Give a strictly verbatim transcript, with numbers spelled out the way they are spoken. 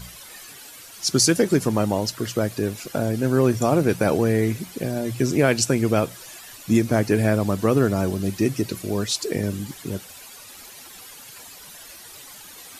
specifically from my mom's perspective, I never really thought of it that way. Because, uh, you know, I just think about the impact it had on my brother and I when they did get divorced. And, you know,